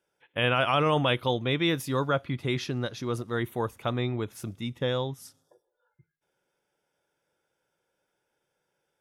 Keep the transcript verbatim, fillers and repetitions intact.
And I, I don't know, Michael, maybe it's your reputation that she wasn't very forthcoming with some details.